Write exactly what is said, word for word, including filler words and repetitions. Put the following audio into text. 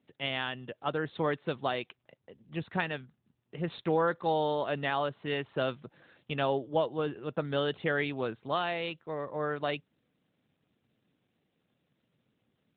and other sorts of like just kind of historical analysis of, you know, what was what the military was like, or or like